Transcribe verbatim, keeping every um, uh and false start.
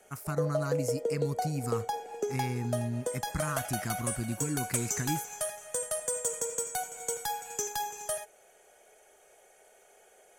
a fare un'analisi emotiva e, e pratica proprio di quello che il califfo